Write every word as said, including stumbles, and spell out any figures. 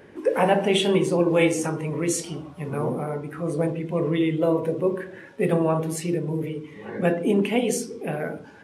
The adaptation is always something risky, you know, uh, because when people really love the book, they don't want to see the movie. But in case uh,